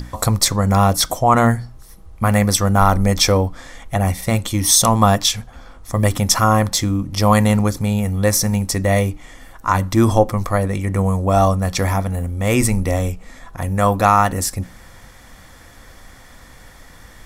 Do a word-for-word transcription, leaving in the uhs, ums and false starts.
Welcome to Renaud's Corner. My name is Renaud Mitchell, and I thank you so much for making time to join in with me and listening today. I do hope and pray that you're doing well and that you're having an amazing day. I know God is con-